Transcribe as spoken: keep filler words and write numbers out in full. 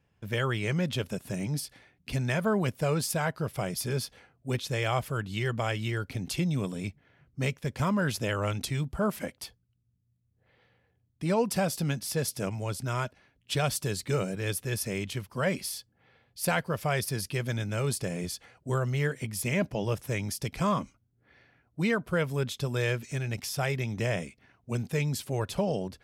The very image of the things can never, with those sacrifices, which they offered year by year continually, make the comers thereunto perfect. The Old Testament system was not just as good as this age of grace. Sacrifices given in those days were a mere example of things to come. We are privileged to live in an exciting day when things foretold